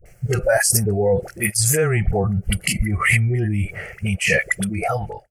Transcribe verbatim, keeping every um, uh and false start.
the best in the world, it's very important to keep your humility in check, to be humble.